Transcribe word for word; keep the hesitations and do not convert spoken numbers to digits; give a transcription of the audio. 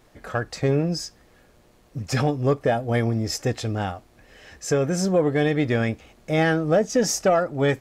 The cartoons don't look that way when you stitch them out. So this is what we're going to be doing, and let's just start with